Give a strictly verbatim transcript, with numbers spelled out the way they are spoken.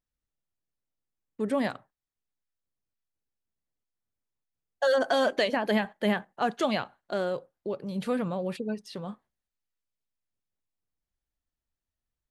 不重要。呃呃，等一下，等一下，等一下，呃，重要。呃，我你说什么？我是个什么？